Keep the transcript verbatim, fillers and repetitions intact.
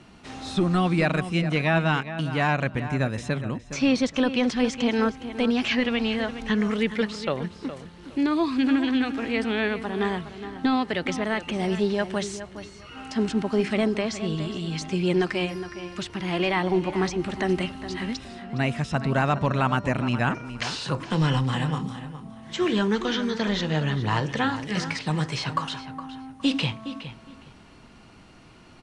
Su novia recién llegada y ya arrepentida de serlo. Sí, si es que lo pienso y es que no tenía que haber venido tan horrible. No, no, no, no, no, por Dios, no, no, no, para nada. No, pero que es verdad que David y yo, pues, somos un poco diferentes y, y estoy viendo que, pues, para él era algo un poco más importante, ¿sabes? Una hija saturada por la maternidad. Soc una mala mare, mamà. Júlia, una cosa no té res a veure amb l'altra, és que és la mateixa cosa. I què? I què?